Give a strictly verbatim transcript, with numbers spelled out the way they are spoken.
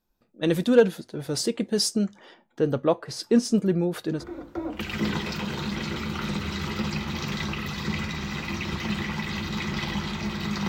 And if you do that with, with a sticky piston, then the block is instantly moved in a...